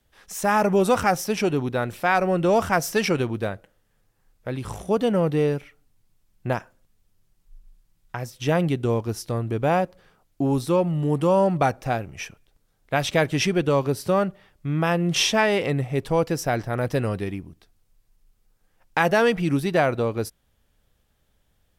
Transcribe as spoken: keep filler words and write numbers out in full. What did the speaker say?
سربازا خسته شده بودن، فرمانده‌ها خسته شده بودن، ولی خود نادر نه. از جنگ داغستان به بعد اوضاع مدام بدتر می شد. لشکرکشی به داغستان منشأ انحطاط سلطنت نادری بود. عدم پیروزی در داغستان